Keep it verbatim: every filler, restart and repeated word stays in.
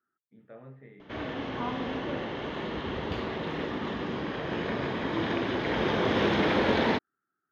Então, assim.